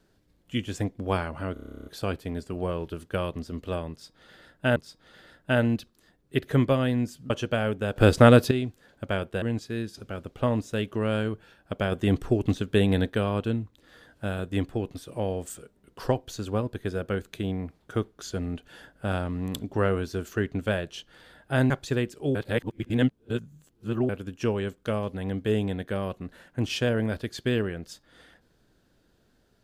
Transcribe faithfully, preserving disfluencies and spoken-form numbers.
you just think, wow, how exciting is the world of gardens and plants. And, and it combines much about their personality, about their experiences, about the plants they grow, about the importance of being in a garden, uh, the importance of crops as well, because they're both keen cooks and um, growers of fruit and veg, and encapsulates all out of the joy of gardening and being in a garden and sharing that experience.